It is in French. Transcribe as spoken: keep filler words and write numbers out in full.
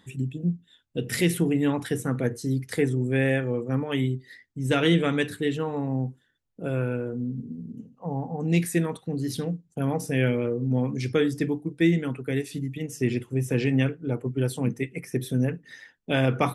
Philippines, euh, très souriant, très sympathique, très ouvert. Euh, vraiment, ils, ils arrivent à mettre les gens en, euh, en, en excellentes conditions. Vraiment, c'est euh, moi, j'ai pas visité beaucoup de pays, mais en tout cas les Philippines, c'est, j'ai trouvé ça génial. La population était exceptionnelle. Euh, par